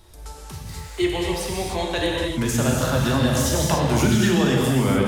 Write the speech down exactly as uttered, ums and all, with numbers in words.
Et bonjour Simon, comment allez-vous ? Mais ça va très bien, merci. On parle de jeux vidéo avec vous. Euh,